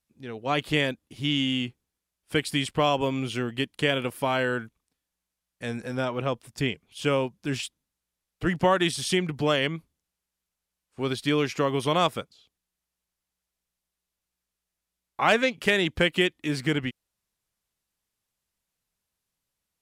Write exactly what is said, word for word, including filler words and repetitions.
you know, why can't he fix these problems or get Canada fired, and, and that would help the team. So there's three parties who seem to blame for the Steelers' struggles on offense. I think Kenny Pickett is going to be